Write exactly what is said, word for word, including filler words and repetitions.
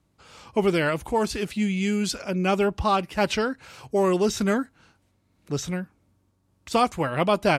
over there. Of course, if you use another podcatcher or a listener, listener software, how about that?